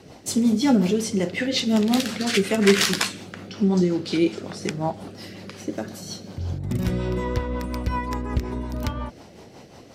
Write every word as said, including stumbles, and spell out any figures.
Ce midi, on a mangé aussi de la purée chez maman, donc là, je vais faire des frites. Tout le monde est ok, forcément. C'est parti.